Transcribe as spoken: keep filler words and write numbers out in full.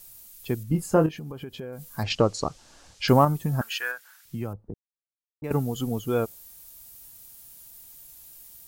چه بیست سالشون باشه چه هشتاد سال. شما هم میتونید همیشه یاد بگیرید. یه رو موضوع موضوع